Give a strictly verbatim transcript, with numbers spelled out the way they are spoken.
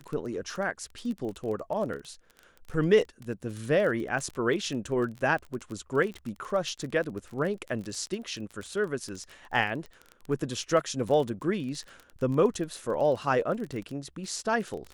frequently attracts people toward honors. Permit that the very aspiration toward that which was great be crushed together with rank and distinction for services, and, with the destruction of all degrees, the motives for all high undertakings be stifled.